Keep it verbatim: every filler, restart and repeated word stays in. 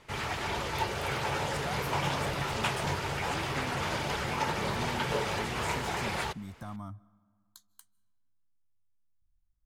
Bitama.